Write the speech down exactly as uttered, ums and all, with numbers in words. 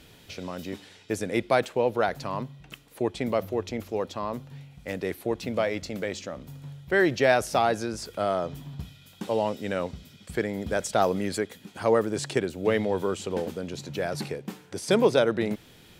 mind you, is an eight by twelve rack tom, fourteen by fourteen floor tom, and a fourteen by eighteen bass drum. Very jazz sizes, uh, along, you know, fitting that style of music. However, this kit is way more versatile than just a jazz kit. The cymbals that are being